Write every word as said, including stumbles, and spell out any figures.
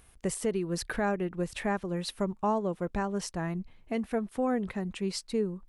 The city was crowded with travelers from all over Palestine and from foreign countries too.